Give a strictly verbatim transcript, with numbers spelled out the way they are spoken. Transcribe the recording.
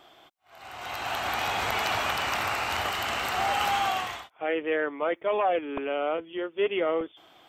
Hi there, Michael. I love your videos.